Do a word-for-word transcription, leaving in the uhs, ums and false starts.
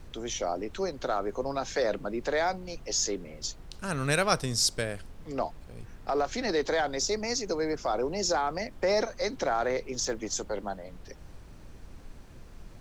ufficiali, tu entravi con una ferma di tre anni e sei mesi. Ah, non eravate in spe? No. Okay. Alla fine dei tre anni e sei mesi dovevi fare un esame per entrare in servizio permanente.